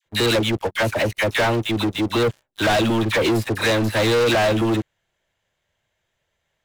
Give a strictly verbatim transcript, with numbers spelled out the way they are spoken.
Dia lagi podcast kat Ais Kacang, tiba-tiba lalu dekat Instagram saya, lalu